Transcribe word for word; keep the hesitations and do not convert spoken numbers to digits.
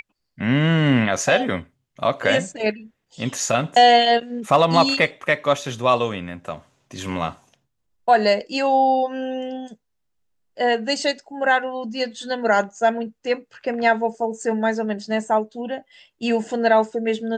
Hum, a sério? Ok, É sério. interessante. Ahm, Fala-me lá porque é, e que- porque é que gostas do Halloween, então. Diz-me lá. olha, eu hum, ah, deixei de comemorar o Dia dos Namorados há muito tempo, porque a minha avó faleceu mais ou menos nessa altura e o funeral foi mesmo no